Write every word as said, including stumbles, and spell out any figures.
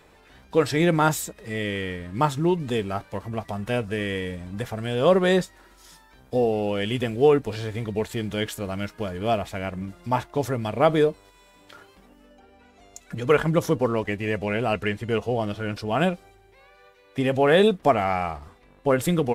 conseguir más, eh, más loot de las, por ejemplo, las pantallas de, de farmeo de orbes. O el item wall, pues ese cinco por ciento extra también os puede ayudar a sacar más cofres más rápido. Yo, por ejemplo, fue por lo que tiré por él al principio del juego cuando salió en su banner. Tiré por él para... por el cinco por